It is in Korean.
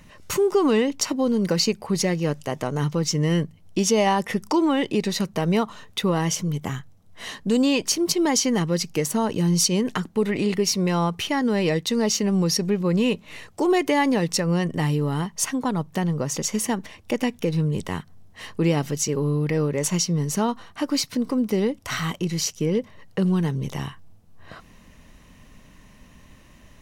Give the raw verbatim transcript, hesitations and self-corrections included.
풍금을 쳐보는 것이 고작이었다던 아버지는 이제야 그 꿈을 이루셨다며 좋아하십니다. 눈이 침침하신 아버지께서 연신 악보를 읽으시며 피아노에 열중하시는 모습을 보니 꿈에 대한 열정은 나이와 상관없다는 것을 새삼 깨닫게 됩니다. 우리 아버지 오래오래 사시면서 하고 싶은 꿈들 다 이루시길 응원합니다.